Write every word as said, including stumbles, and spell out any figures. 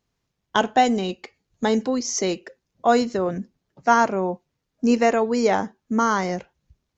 Arbennig, mae'n bwysig, oeddwn, farw, nifer o wyau, maer.